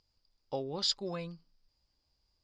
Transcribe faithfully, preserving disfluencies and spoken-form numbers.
overscoring